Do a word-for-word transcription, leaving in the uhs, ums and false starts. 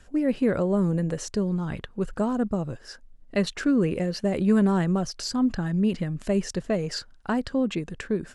We are here alone in the still night, with God above us. As truly as that you and I must sometime meet him face to face, I told you the truth.